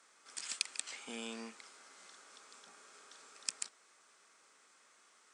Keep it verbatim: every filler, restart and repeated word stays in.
ping